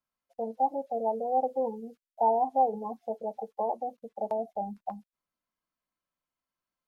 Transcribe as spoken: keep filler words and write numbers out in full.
En territorio de Verdún, cada reino se preocupó de su propia defensa.